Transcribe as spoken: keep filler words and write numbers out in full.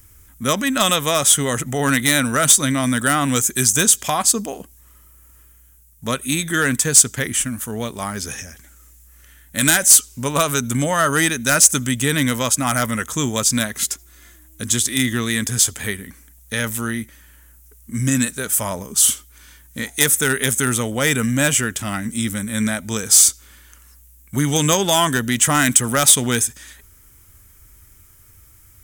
There'll be none of us who are born again wrestling on the ground with, is this possible? But eager anticipation for what lies ahead. And that's, beloved, the more I read it, that's the beginning of us not having a clue what's next. And just eagerly anticipating every minute that follows. If there, if there's a way to measure time even in that bliss, we will no longer be trying to wrestle with,